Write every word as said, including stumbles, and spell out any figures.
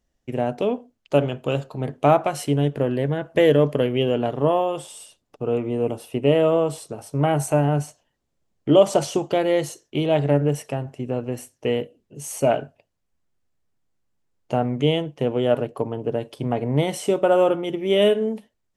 Hidrato. También puedes comer papas, si no hay problema, pero prohibido el arroz, prohibido los fideos, las masas, los azúcares y las grandes cantidades de sal. También te voy a recomendar aquí magnesio para dormir bien.